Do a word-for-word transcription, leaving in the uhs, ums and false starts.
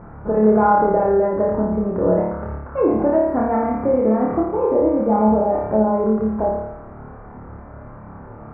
prelevate dal, dal contenitore. E niente, adesso andiamo a inserirlo nel contenitore e vediamo qual è uh, il risultato.